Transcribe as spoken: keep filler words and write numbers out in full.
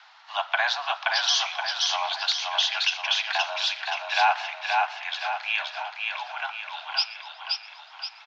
La presa de possessió de les destinacions indicades vindrà a efectes del dia u de l'octubre.